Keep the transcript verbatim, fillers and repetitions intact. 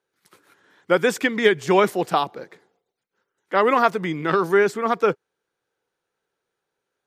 That this can be a joyful topic. God, we don't have to be nervous. We don't have to